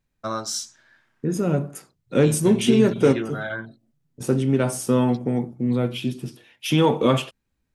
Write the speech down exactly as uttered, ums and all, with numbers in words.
Elas Exato. Antes não tinha entendiam, tanto né? essa admiração com, com os artistas. Tinha, eu acho